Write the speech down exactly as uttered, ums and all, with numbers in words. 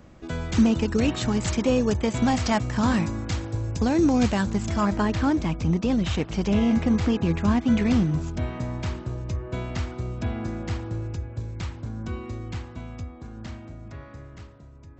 Make a great choice today with this must-have car. Learn more about this car by contacting the dealership today and complete your driving dreams.